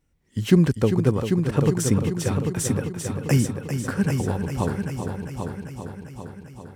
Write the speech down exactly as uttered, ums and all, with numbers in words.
ꯌꯨꯝꯗ ꯇꯧꯒꯗꯕ ꯊꯕꯛꯁꯤꯡꯒꯤ ꯆꯥꯡ ꯑꯁꯤꯗ ꯑꯩ ꯈꯔ ꯑꯋꯥꯕ ꯐꯥꯎꯏ꯫